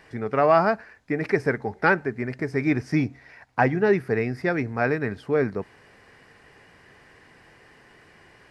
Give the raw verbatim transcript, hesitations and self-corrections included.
Si no trabajas, tienes que ser constante, tienes que seguir. Sí, hay una diferencia abismal en el sueldo.